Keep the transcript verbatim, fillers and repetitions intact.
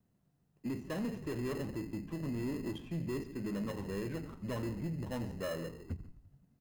Les scènes extérieures ont été tournées au sud-est de la Norvège, dans le Gudbrandsdal.